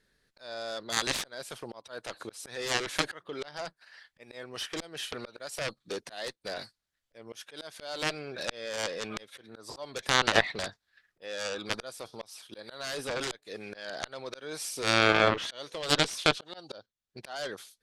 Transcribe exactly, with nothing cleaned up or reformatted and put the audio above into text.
آه معلش انا اسف لمقاطعتك، بس هي الفكرة كلها ان هي المشكلة مش في المدرسة بتاعتنا. المشكلة فعلا آه ان في النظام بتاعنا احنا، آه المدرسة في مصر. لان انا عايز اقول لك ان انا مدرس، آه اشتغلت مدرس في فنلندا، انت عارف.